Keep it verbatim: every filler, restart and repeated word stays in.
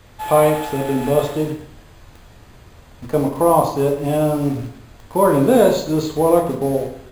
pipes that have been busted. You come across it, and according to this, this electrical